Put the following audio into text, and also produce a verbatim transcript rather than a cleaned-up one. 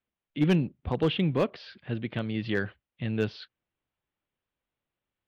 even publishing books has become easier in this